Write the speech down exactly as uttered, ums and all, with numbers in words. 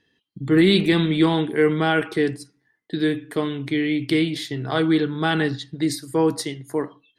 Brigham Young remarked to the congregation, I will manage this voting for